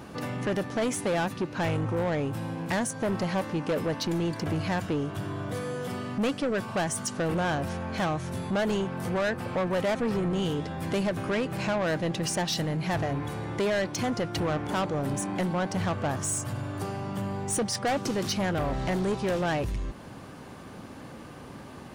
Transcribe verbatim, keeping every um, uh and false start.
For the place they occupy in glory, ask them to help you get what you need to be happy. Make your requests for love, health, money, work, or whatever you need. They have great power of intercession in heaven. They are attentive to our problems and want to help us. Subscribe to the channel and leave your like.